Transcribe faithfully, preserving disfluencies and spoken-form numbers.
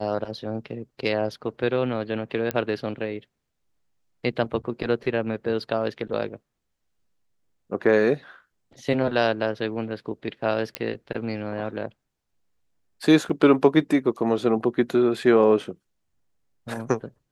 La oración, qué, qué asco, pero no, yo no quiero dejar de sonreír. Y tampoco quiero tirarme pedos cada vez que lo haga. Ok. Sino la, la segunda, escupir cada vez que termino de hablar. Sí, escupir un poquitico, como ser un poquito así baboso. No,